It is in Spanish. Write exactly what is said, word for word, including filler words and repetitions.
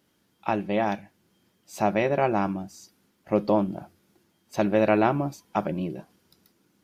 Alvear, Saavedra Lamas, Rotonda, Saavedra Lamas, Av.